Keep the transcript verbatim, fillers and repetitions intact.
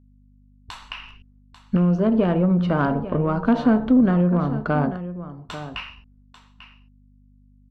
Nooza ryari omu kyaro orwakashatu nari orwa mukaaga?